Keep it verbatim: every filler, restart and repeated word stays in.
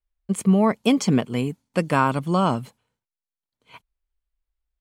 more intimately the God of love.